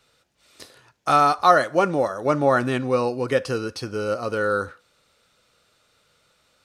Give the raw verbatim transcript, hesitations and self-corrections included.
Uh, all right, one more, one more, and then we'll we'll get to the to the other